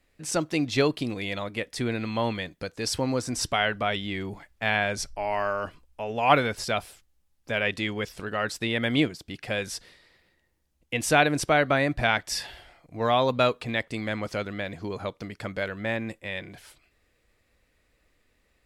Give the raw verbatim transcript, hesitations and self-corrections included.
something jokingly, and I'll get to it in a moment, but this one was inspired by you, as are a lot of the stuff that I do with regards to the M M Us, because inside of Inspired by Impact, we're all about connecting men with other men who will help them become better men. And